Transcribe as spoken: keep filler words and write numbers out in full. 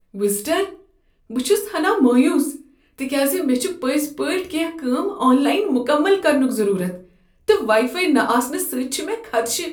Visitor, بہٕ چھس ہنا مایوس تکیاز مےٚ چھ پٔزۍ پٲٹھۍ کینٛہہ کٲم آن لاین مکمل کرنک ضرورت، تہٕ واے فاے نہ آسنہٕ سۭتۍ چھ مےٚ خدشہ۔